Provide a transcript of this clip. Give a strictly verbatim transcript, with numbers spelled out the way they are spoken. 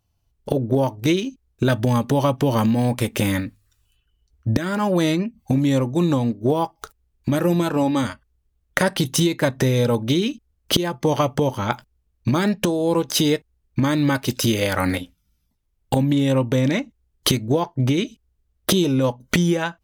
ogwokgi labongo apoka apoka mo keken. Dano weng omyero gunong gwok marom aroma ka kitye ka terogi ki apoka apoka man turo cik man ma kityeroni. Omyero bene kigwokgi ki lok pia